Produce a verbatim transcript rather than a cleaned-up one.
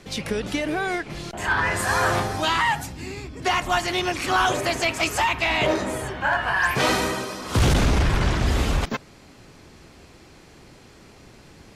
She could get hurt. Time's up. What? That wasn't even close to sixty seconds! Bye-bye.